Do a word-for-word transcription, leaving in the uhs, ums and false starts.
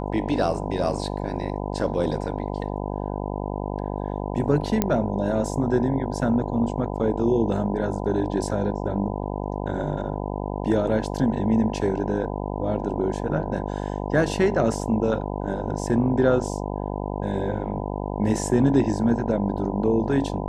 Bir, biraz birazcık hani çabayla tabii ki. Bir bakayım ben buna ya. Aslında dediğim gibi seninle konuşmak faydalı oldu. Hem biraz böyle cesaretlendim. Ee, bir araştırayım. Eminim çevrede vardır böyle şeyler de. Ya şey de aslında e, senin biraz e, mesleğine de hizmet eden bir durumda olduğu için